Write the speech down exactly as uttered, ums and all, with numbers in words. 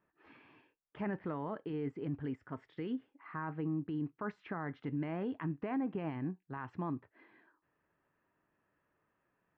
Kenneth Law is in police custody, having been first charged in May and then again last month.